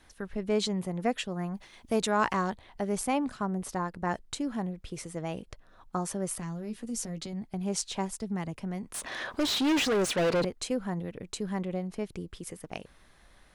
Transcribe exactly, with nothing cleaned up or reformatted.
For provisions and victualling, they draw out of the same common stock about two hundred pieces of eight, also his salary for the surgeon and his chest of medicaments, which usually is rated at two hundred or two hundred fifty pieces of eight.